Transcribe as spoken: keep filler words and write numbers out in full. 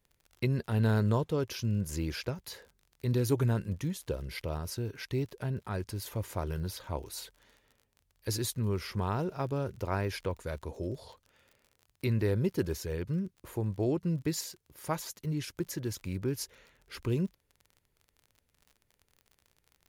In einer norddeutschen Seestadt, in der sogenannten Düsternstraße, steht ein altes, verfallenes Haus. Es ist nur schmal, aber drei Stockwerke hoch. In der Mitte desselben, vom Boden bis fast in die Spitze des Giebels, springt